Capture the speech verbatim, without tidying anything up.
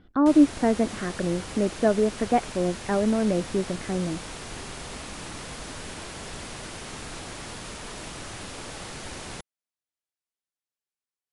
All these pleasant happenings made Sylvia forgetful of Eleanor Macy's unkindness.